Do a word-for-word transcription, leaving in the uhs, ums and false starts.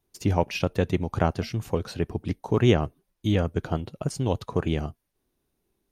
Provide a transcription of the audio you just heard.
ist die Hauptstadt der Demokratischen Volksrepublik Korea, eher bekannt als Nordkorea.